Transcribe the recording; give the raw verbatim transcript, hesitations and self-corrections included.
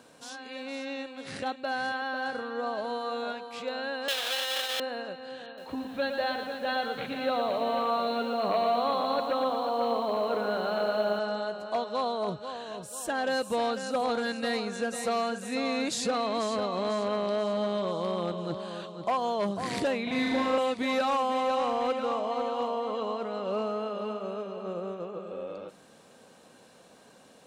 این خبر را که کوفه در در خیال ها دارد، آقا سر بازار نیزه سازیشان آه خیلی مرابیا دارد.